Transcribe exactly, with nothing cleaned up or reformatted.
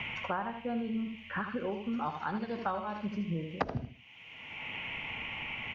quaderförmigen Kachelofen auch andere Bauarten sind möglich.